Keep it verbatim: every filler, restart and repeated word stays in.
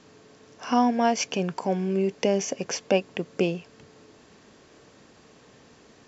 how much can commuters expect to pay